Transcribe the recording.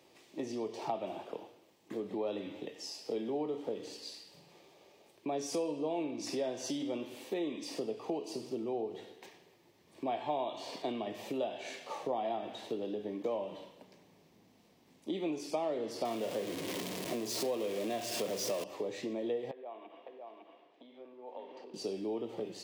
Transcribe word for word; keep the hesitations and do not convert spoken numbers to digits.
is your tabernacle, your dwelling place, O Lord of hosts. My soul longs, yes, even faints for the courts of the Lord. My heart and my flesh cry out for the living God. Even the sparrow has found a home, and the swallow a nest for herself, where she may lay her young, her young, even your altars, O Lord of hosts.